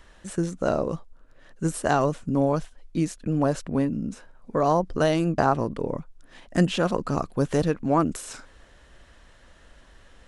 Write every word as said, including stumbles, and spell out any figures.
This is though the south, north, east, and west winds were all playing battledore and shuttlecock with it at once.